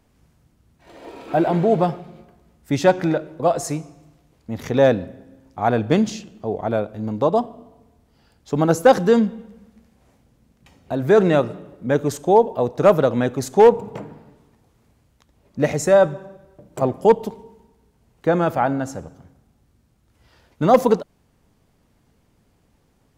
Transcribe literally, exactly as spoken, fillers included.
الأنبوبة في شكل رأسي من خلال على البنش أو على المنضدة، ثم نستخدم الفيرنير ميكروسكوب أو الترافلر ميكروسكوب لحساب القطر كما فعلنا سابقا. لنفرض